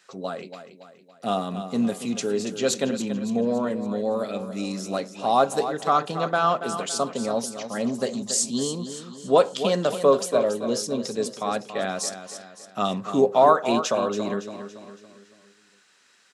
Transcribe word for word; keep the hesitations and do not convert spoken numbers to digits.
like um, in the future? Is it just going to be more and more of these like pods that you're talking about? Is there something else, trends that you've seen? What can the folks that are listening to this podcast um, who are H R leaders